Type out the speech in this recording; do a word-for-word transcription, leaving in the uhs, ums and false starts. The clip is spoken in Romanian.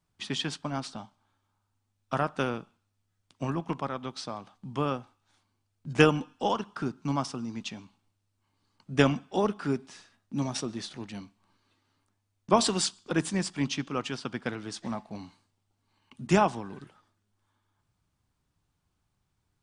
Știți ce spune asta? Arată un lucru paradoxal. Bă, dăm oricât numai să-l nimicim. Dăm oricât numai să-l distrugem. Vreau să vă rețineți principiul acesta pe care îl vei spune acum. Diavolul